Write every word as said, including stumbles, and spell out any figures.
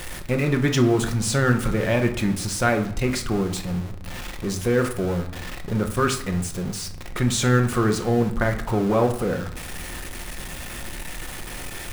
An individual's concern for the attitude society takes towards him is therefore, in the first instance, concern for his own practical welfare.